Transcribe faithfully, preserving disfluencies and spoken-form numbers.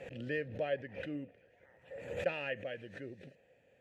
live by the goop, die by the goop.